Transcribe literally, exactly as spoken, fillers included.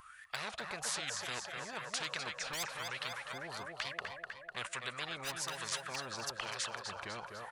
I have to concede that you have taken the credit for making fools of people, and for demeaning oneself as far as it's possible to go.